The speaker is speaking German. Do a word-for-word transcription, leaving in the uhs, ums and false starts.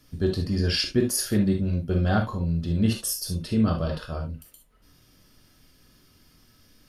Bitte diese spitzfindigen Bemerkungen, die nichts zum Thema beitragen.